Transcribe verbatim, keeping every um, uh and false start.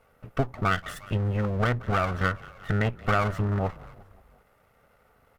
bookmarks in your web browser to make browsing more